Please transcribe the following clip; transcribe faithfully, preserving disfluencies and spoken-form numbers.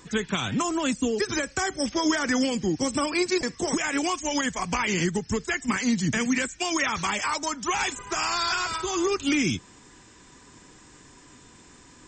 car. No noise so. This is the type of phone where they want to. Because now engine is cost. Where they want phone where if I buy it, it go protect my engine. And with the phone where I buy, I go drive star. Absolutely.